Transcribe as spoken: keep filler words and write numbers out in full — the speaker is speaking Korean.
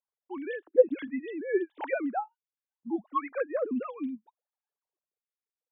오늘의 스페셜 디제이를 소개합니다. 목소리까지 아름다운